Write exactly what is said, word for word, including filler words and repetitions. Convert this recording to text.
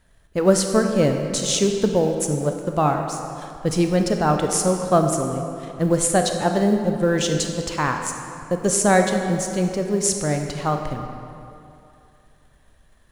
It was for him to shoot the bolts and lift the bars, but he went about it so clumsily and with such evident aversion to the task that the sergeant instinctively sprang to help him.